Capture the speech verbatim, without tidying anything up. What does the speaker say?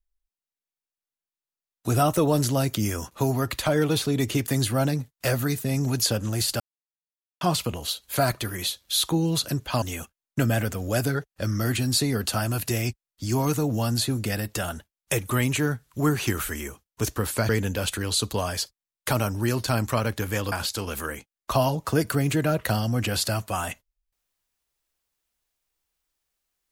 Without the ones like you, who work tirelessly to keep things running, everything would suddenly stop. Hospitals, factories, schools, and power you. No matter the weather, emergency, or time of day, you're the ones who get it done. At Grainger, we're here for you with professional industrial supplies. Count on real-time product available fast delivery. Call, click Grainger dot com, or just stop by.